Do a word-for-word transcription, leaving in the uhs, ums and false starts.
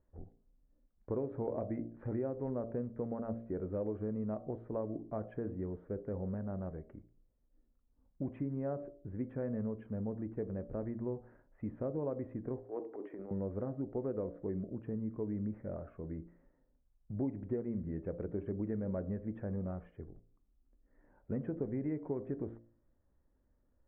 Pros ho, aby zhliadol na tento monastier založený na oslavu a česť jeho svätého mena na veky. Učiniac zvyčajné nočné modlitebné pravidlo, si sadol, aby si trochu odpočinul, no zrazu povedal svojmu učeníkovi Michášovi: buď bdelým, dieťa, pretože budeme mať nezvyčajnú návštevu. Len čo to vyriekol, tieto